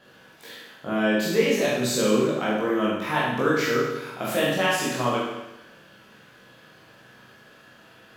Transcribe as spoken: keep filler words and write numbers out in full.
Uh, today's episode, I bring on Pat Bircher, a fantastic comic